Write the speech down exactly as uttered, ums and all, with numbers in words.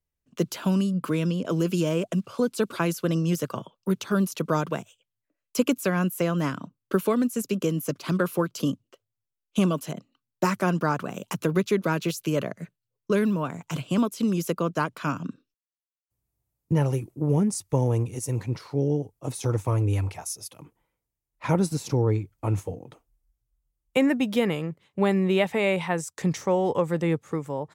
The Tony, Grammy, Olivier, and Pulitzer Prize-winning musical returns to Broadway. Tickets are on sale now. Performances begin September fourteenth. Hamilton, back on Broadway at the Richard Rodgers Theater. Learn more at hamilton musical dot com. Natalie, once Boeing is in control of certifying the MCAS system, how does the story unfold? In the beginning, when the F A A has control over the approval,